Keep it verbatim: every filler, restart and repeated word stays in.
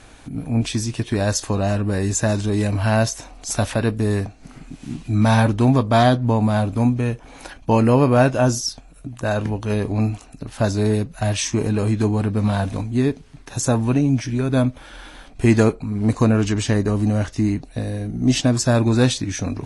اون چیزی که توی اسفار اربعه صدرایی هم هست، سفر به مردم و بعد با مردم به بالا و بعد از در واقع اون فضای عرشی و الهی دوباره به مردم. یه تصور اینجوری آدم پیدا میکنه راجع به شهید آوینه وقتی میشنوه سرگذشت ایشون رو.